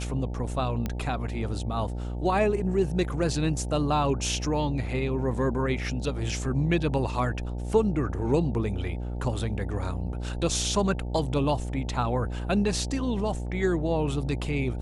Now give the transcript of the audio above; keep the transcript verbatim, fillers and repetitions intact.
from the profound cavity of his mouth, while in rhythmic resonance the loud, strong hail reverberations of his formidable heart thundered rumblingly, causing the ground, the summit of the lofty tower, and the still loftier walls of the cave